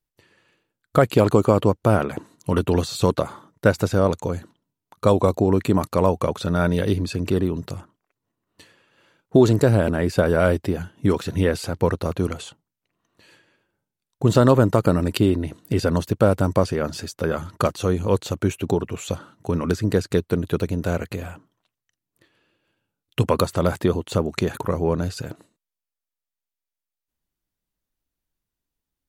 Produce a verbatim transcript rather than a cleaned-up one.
Kaikki alkoi kaatua päälle. Oli tulossa sota. Tästä se alkoi. Kaukaa kuului kimakka laukauksen ääni ja ihmisen kiljuntaa. Huusin kähäänä isää ja äitiä, juoksin hiessä portaat ylös. Kun sain oven takanani kiinni, isä nosti päätään pasianssista ja katsoi otsa pystykurtussa, kuin olisin keskeyttänyt jotakin tärkeää. Tupakasta lähti ohut savu kiehkurahuoneeseen.